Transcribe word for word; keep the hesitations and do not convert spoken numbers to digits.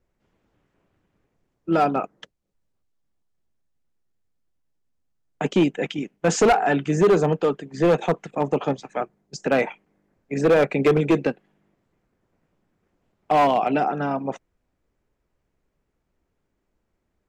لا لا، اكيد اكيد، بس لا، الجزيره زي ما انت قلت، الجزيره تحط في افضل خمسه فعلا مستريح. الجزيره كان جميل جدا. اه لا انا